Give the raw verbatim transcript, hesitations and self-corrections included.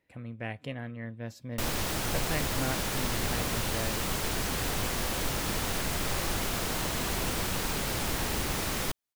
coming back in on your investment. Sometimes not even high